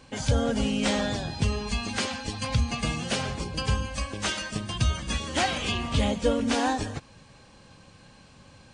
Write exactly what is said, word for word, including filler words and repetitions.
소리야. Hey, 개도나